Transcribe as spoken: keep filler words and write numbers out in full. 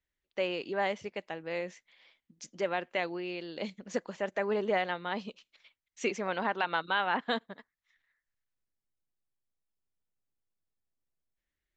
Te iba a decir que tal vez ll- llevarte a Will, secuestrarte a Will el día de la mamá y sí, si me va a enojar la mamá, va.